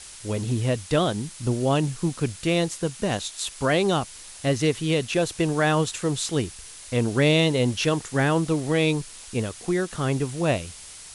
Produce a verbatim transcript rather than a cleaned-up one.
When he had done, the one who could dance the best sprang up as if he had just been roused from sleep, and ran and jumped round the ring in a queer kind of way.